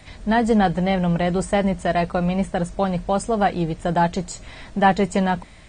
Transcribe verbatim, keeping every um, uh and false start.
nađe na dnevnom redu sednice, rekao je ministar spoljnih poslova Ivica Dačić. Dačić je na